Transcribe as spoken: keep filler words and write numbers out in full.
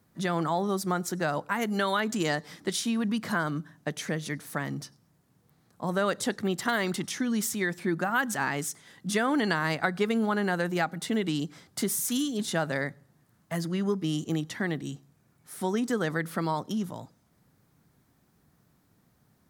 Joan all those months ago, I had no idea that she would become a treasured friend. Although it took me time to truly see her through God's eyes, Joan and I are giving one another the opportunity to see each other as we will be in eternity, fully delivered from all evil.